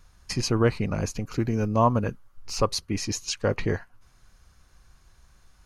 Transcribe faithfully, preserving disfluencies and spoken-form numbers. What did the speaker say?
Species are recognized, including the nominate subspecies described here.